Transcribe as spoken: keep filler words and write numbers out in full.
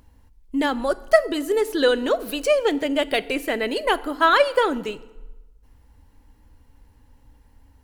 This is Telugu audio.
నా మొత్తం బిజినెస్ లోన్ను విజయవంతంగా కట్టేశానని నాకు హాయిగా ఉంది.